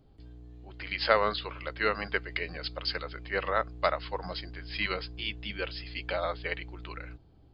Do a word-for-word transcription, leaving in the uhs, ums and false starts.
Utilizaban sus relativamente pequeñas parcelas de tierra para formas intensivas y diversificadas de agricultura.